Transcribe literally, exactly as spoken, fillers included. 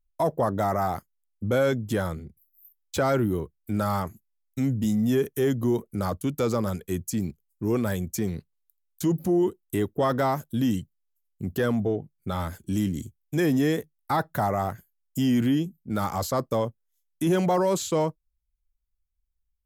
ọ kwagara Belgian Chariot na mbinye ego na two thousand eighteen ruo nineteen tupu ịkwaga Ligue nke mbụ na Lille, na-enye akara iri na asatọ ihe mgbaru ọsọ